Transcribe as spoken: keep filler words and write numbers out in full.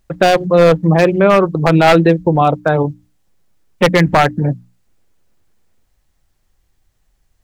है अ, महल में और भन्नाल देव को मारता है वो सेकंड पार्ट में।